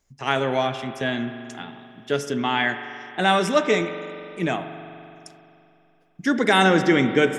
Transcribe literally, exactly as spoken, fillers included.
Tyler Washington, uh, Justin Meyer. And I was looking, you know, Drew Pagano is doing good